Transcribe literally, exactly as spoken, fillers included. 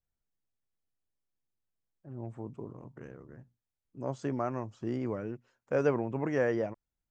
En un futuro, ok, ok. No, sí, mano, sí, igual. Te, te pregunto porque ya, ya